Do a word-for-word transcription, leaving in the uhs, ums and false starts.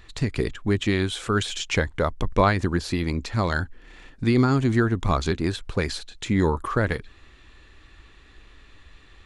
ticket, which is first checked up by the receiving teller, the amount of your deposit is placed to your credit.